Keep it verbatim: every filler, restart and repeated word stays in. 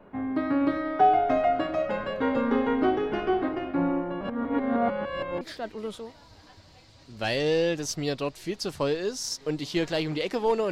Stadt oder so? Weil das mir dort viel zu voll ist und ich hier gleich um die Ecke wohne.